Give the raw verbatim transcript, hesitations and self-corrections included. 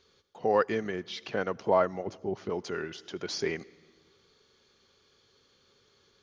Core Image can apply multiple filters to the same